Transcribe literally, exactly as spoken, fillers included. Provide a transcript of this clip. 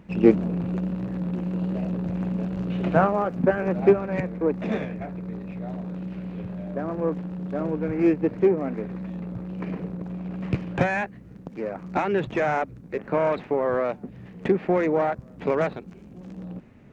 Should Tell them turn the two hundred amp switch. Tell them we're, tell them we're going to use the two hundred. Pat? Yeah. On this job, it calls for uh, two forty watt fluorescent.